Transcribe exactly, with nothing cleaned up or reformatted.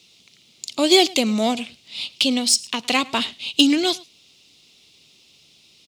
Odio el temor que nos atrapa y no nos